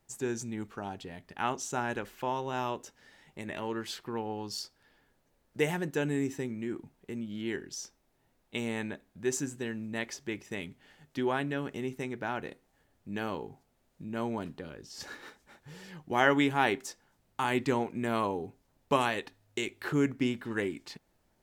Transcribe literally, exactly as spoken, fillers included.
Bethesda's new project. Outside of Fallout and Elder Scrolls, they haven't done anything new in years. And this is their next big thing. Do I know anything about it? No. No one does. Why are we hyped? I don't know. But it could be great.